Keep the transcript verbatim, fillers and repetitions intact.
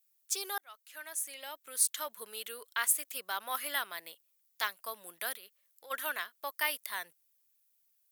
ପ୍ରାଚୀନ ରକ୍ଷଣଶୀଳ ପୃଷ୍ଠଭୂମିରୁ ଆସିଥିବା ମହିଳାମାନେ ତାଙ୍କ ମୁଣ୍ଡରେ ଓଢ଼ଣା ପକାଇଥାନ୍ତି।